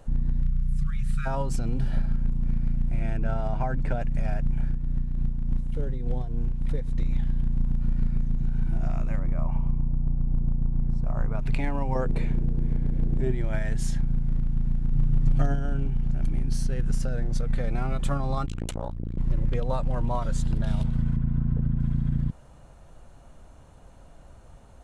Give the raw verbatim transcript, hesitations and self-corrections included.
three thousand and uh, hard cut at thirty-one fifty. Uh, there we go. Sorry about the camera work. Anyways, earn, that means save the settings. Okay, now I'm going to turn on launch control. It'll be a lot more modest now.